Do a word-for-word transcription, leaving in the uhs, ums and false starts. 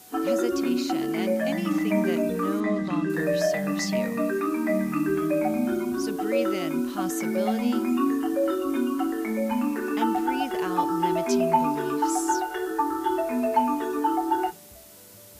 hesitation, and anything that no longer serves you. So breathe in possibility and breathe out limiting beliefs.